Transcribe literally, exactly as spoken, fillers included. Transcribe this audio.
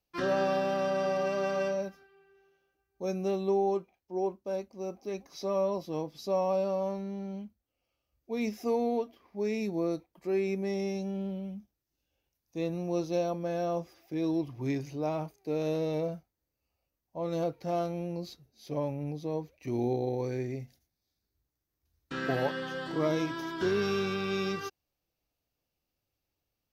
glad when the Lord brought back the exiles of Zion. We thought we were dreaming, then was our mouth filled with laughter, on our tongues songs of joy. What great deeds